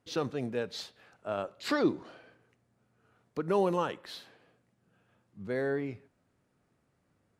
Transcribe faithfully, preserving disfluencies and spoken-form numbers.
something that's uh, true, but no one likes. Very